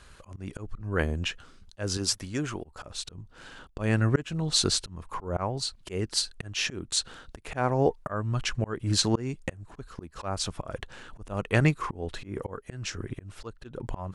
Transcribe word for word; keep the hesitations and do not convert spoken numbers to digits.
on the open range, as is the usual custom, by an original system of corrals, gates, and chutes, the cattle are much more easily and quickly classified, without any cruelty or injury inflicted upon